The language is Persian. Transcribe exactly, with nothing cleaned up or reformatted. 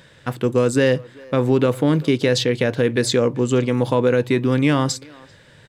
نفت و گازه و ودافون که یکی از شرکت‌های بسیار بزرگ مخابراتی دنیاست